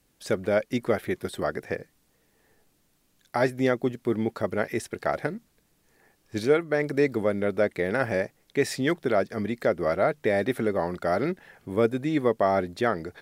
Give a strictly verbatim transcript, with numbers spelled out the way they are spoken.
ਸਭ ਦਾ ਇੱਕ ਵਾਰ ਫਿਰ ਤੋਂ ਸਵਾਗਤ ਹੈ। ਅੱਜ ਦੀਆਂ ਕੁਝ ਪ੍ਰਮੁੱਖ ਖਬਰਾਂ ਇਸ ਪ੍ਰਕਾਰ ਹਨ। ਰਿਜ਼ਰਵ ਬੈਂਕ ਦੇ ਗਵਰਨਰ ਦਾ ਕਹਿਣਾ ਹੈ ਕਿ ਸੰਯੁਕਤ ਰਾਜ ਅਮਰੀਕਾ ਦੁਆਰਾ ਟੈਰਿਫ ਲਗਾਉਣ ਕਾਰਨ ਵੱਧਦੀ ਵਪਾਰ ਜੰਗ